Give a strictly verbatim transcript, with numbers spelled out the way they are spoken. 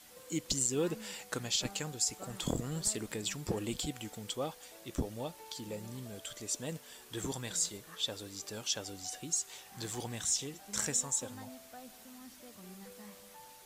épisode. Comme à chacun de ces comptes ronds, c'est l'occasion pour l'équipe du comptoir et pour moi, qui l'anime toutes les semaines, de vous remercier, chers auditeurs, chères auditrices, de vous remercier très sincèrement.